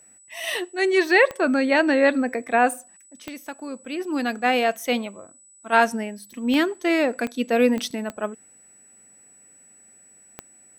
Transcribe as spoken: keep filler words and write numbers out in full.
Ну, не жертва, но я, наверное, как раз через такую призму иногда и оцениваю разные инструменты, какие-то рыночные направления.